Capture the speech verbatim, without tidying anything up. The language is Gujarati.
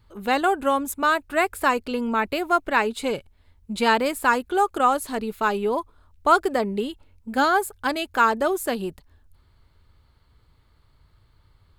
વેલોડ્રોમ્સમાં ટ્રેક સાઇકલિંગ માટે વપરાય છે, જ્યારે સાઇક્લો ક્રોસ હરિફાઇઓ પગદંડી, ઘાસ અને કાદવ સહિત